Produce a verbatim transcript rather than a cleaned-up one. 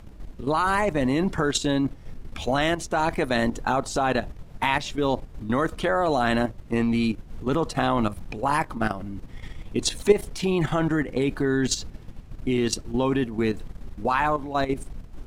live and in-person Plant Stock event outside of Asheville, North Carolina, in the little town of Black Mountain. It's fifteen hundred acres, is loaded with wildlife,